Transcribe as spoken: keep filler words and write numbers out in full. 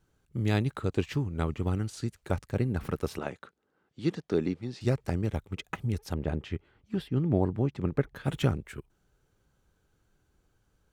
میانہ خٲطرٕ چھ نوجوانن سۭتۍ کتھ کرٕنۍ نفرتس لایق یم نہٕ تعلیم ہنٛز یا تمہ رقمٕچ اہمیت سمجان چھ یس یہنٛد مول موج تمن پیٹھ خرچان چھ۔